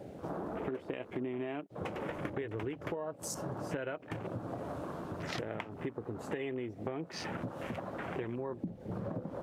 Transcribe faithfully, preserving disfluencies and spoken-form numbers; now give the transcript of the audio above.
First afternoon out. We have the leak cloths set up so people can stay in these bunks. They're more